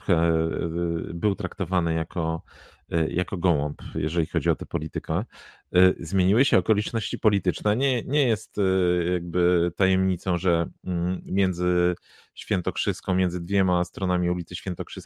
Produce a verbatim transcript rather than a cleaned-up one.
był traktowany jako, jako gołąb, jeżeli chodzi o tę politykę. Zmieniły się okoliczności polityczne. Nie, nie jest jakby tajemnicą, że między Świętokrzyską, między dwiema stronami ulicy Świętokrzyskiej